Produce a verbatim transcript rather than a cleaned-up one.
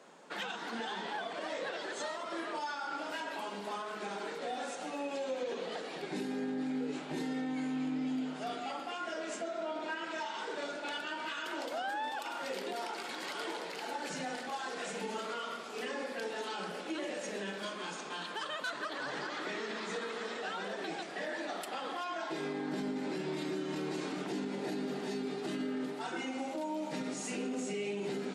Sorry Pak, kan gampang gak bebasku. Gampang dari setelah mangga, ada kenangan kamu. Beda. Karena siapa yang semuanya ini kenangan, ini kenangan mas. Sing sing